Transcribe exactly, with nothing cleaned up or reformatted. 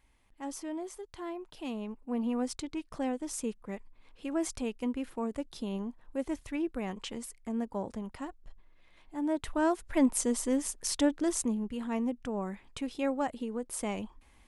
As soon as the time came when he was to declare the secret, he was taken before the king with the three branches and the golden cup. And the twelve princesses stood listening behind the door to hear what he would say.